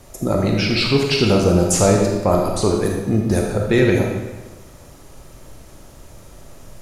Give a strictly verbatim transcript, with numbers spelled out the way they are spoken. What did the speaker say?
Die armenischen Schriftsteller seiner Zeit waren Absolventen der Berberia.